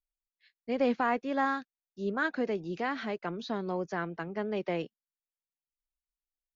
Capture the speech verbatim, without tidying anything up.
你哋快啲啦!姨媽佢哋而家喺錦上路站等緊你哋